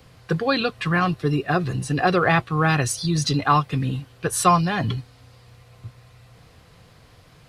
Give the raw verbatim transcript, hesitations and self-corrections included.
The boy looked around for the ovens and other apparatus used in alchemy, but saw none.